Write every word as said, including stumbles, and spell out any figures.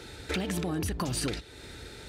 Flex bojam se kosu.